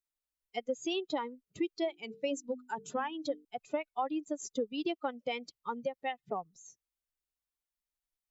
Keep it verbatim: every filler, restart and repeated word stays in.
At the same time, Twitter and Facebook are trying to attract audiences to video content on their platforms.